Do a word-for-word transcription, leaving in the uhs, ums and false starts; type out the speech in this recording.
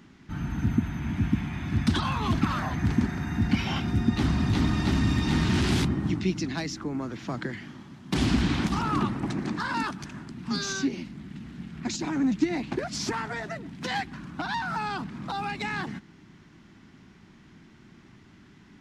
You peaked in high school, motherfucker. Oh, shit. I shot him in the dick. You shot me in the dick! Oh, oh my God!